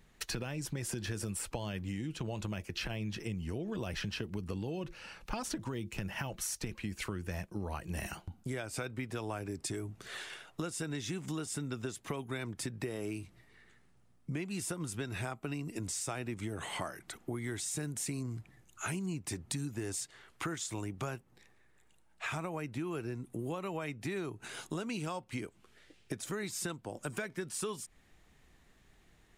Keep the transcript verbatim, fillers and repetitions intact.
If today's message has inspired you to want to make a change in your relationship with the Lord, Pastor Greg can help step you through that right now. Yes, I'd be delighted to. Listen, as you've listened to this program today, maybe something's been happening inside of your heart where you're sensing, I need to do this personally, but how do I do it? And what do I do? Let me help you. It's very simple. In fact, it's so